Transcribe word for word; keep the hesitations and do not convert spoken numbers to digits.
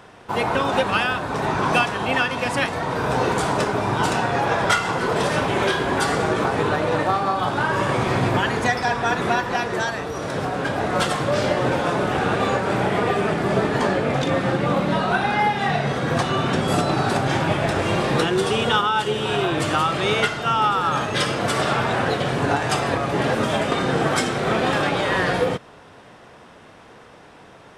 देखता हूँ कि भाया उनका नल्ली नारी कैसा है। पानी चेक कर, पानी बात क्या विचार है। नल्ली नहारी जावेद का